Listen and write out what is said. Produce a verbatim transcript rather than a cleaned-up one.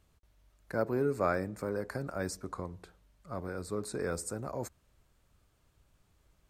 Gabriel weint, weil er kein Eis bekommt, aber er soll zuerst seine Aufgabe